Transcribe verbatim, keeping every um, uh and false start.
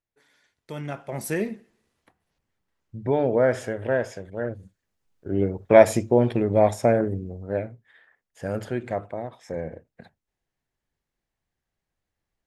T'en as pensé? Bon, ouais, c'est vrai, c'est vrai. Le classique contre le Barça et le Real, c'est un truc à part. C'est